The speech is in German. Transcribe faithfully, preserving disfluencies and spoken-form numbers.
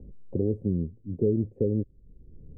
großen Game Changer